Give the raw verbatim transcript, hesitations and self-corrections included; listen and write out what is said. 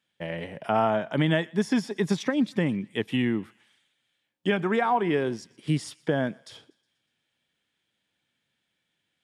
Okay. Uh, I mean, I, this is, it's a strange thing if you, you know, the reality is he spent